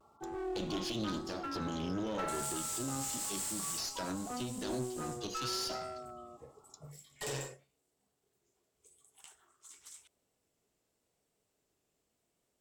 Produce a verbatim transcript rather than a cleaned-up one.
È definita come il luogo dei punti equidistanti da un punto fissato.